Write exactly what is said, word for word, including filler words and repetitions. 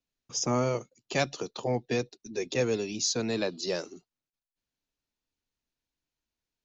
sœur, quatre trompettes de cavalerie sonnaient la diane.